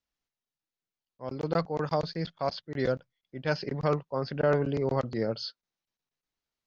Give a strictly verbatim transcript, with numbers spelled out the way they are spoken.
Although the courthouse is first period, it has evolved considerably over the years.